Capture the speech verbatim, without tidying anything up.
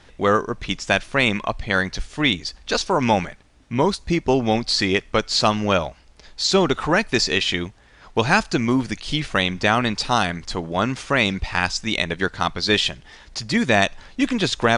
where it repeats that frame appearing to freeze, just for a moment. Most people won't see it, but some will. So to correct this issue, we'll have to move the keyframe down in time to one frame past the end of your composition. To do that, you can just grab